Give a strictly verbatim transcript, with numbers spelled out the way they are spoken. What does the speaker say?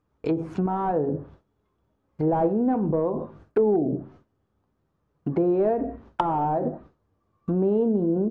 small. Line number two. There are many